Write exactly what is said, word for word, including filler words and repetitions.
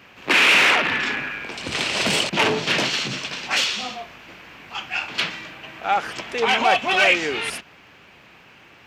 Ах ты, мать твою!